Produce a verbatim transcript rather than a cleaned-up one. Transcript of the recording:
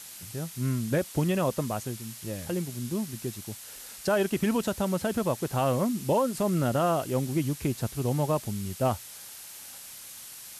음, 랩 본연의 어떤 맛을 좀 예. 살린 부분도 느껴지고. 자, 이렇게 빌보드 차트 한번 살펴봤고요. 다음 먼 섬나라 영국의 유케이 차트로 넘어가 봅니다.